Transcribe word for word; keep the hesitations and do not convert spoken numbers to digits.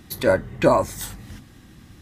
Mister Tough.